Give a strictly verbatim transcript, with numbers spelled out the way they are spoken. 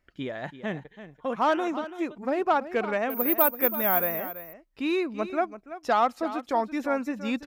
किया है। हाँ नहीं, वही बात कर रहे हैं, वही बात करने आ रहे हैं कि मतलब चार सौ जो चौंतीस रन से जीत